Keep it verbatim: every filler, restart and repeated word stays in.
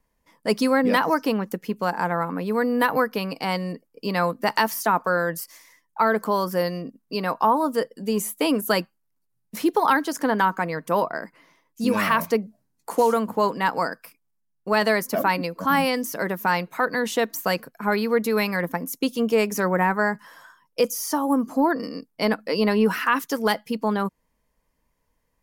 Like you were yes. networking with the people at Adorama. You were networking and, you know, the F-stoppers articles and, you know, all of the, these things. Like people aren't just going to knock on your door. You no. have to quote unquote network, whether it's to that find new clients or to find partnerships like how you were doing or to find speaking gigs or whatever. It's so important. And, you know, you have to let people know